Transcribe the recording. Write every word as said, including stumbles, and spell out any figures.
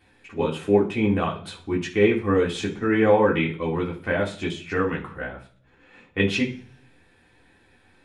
was fourteen knots, which gave her a superiority over the fastest German craft, and she